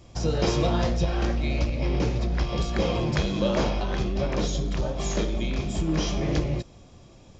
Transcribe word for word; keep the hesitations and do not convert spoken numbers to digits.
Es kommt immer an, was du trotzdem nie zu spät.